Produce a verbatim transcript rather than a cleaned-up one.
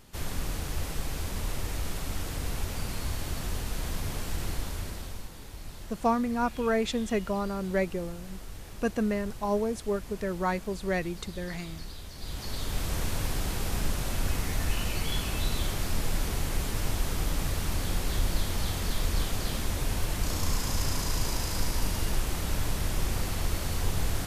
The farming operations had gone on regularly, but the men always worked with their rifles ready to their hands.